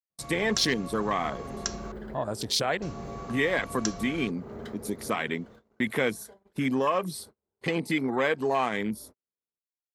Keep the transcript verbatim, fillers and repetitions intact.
stanchions arrived. Oh, that's exciting. Yeah, for the dean, it's exciting because he loves painting red lines